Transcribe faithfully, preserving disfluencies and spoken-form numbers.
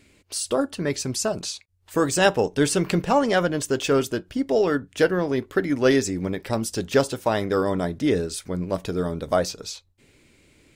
start to make some sense. For example, there's some compelling evidence that shows that people are generally pretty lazy when it comes to justifying their own ideas when left to their own devices.